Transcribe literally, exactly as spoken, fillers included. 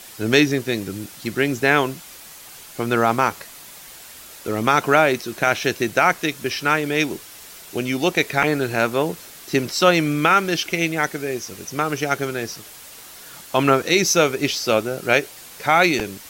An amazing thing that he brings down from the Ramak. The Ramak writes, when you look at Cain and Hevel, timtsoi mamish Cain Yaakov Esav. It's mamish Yaakov and Esav. Omnam Esav ish sada, right? Cain